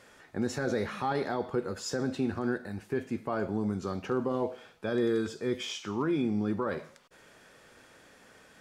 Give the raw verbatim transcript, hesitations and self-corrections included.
And this has a high output of one thousand seven hundred fifty-five lumens on turbo. That is extremely bright.